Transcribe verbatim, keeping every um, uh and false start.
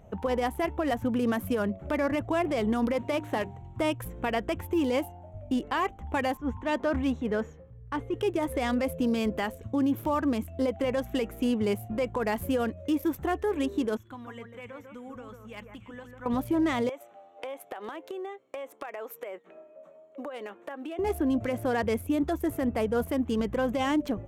Se puede hacer por la sublimación, pero recuerde el nombre TexArt, Tex para textiles y Art para sustratos rígidos. Así que ya sean vestimentas, uniformes, letreros flexibles, decoración y sustratos rígidos como letreros duros y artículos promocionales, esta máquina es para usted. Bueno, también es una impresora de ciento sesenta y dos centímetros de ancho,